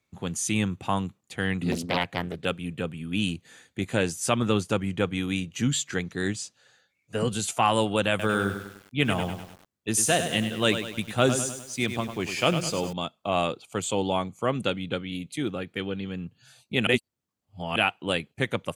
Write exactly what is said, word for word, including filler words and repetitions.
when C M Punk turned his back on the W W E, because some of those W W E juice drinkers, they'll just follow whatever, you know, is said. And like, because C M Punk was shunned so much uh, for so long from W W E too, like they wouldn't even, you know, they, like pick up the